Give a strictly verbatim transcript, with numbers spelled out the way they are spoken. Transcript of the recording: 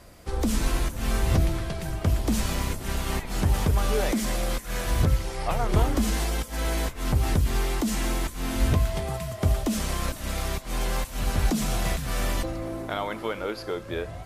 And I went for a no scope here.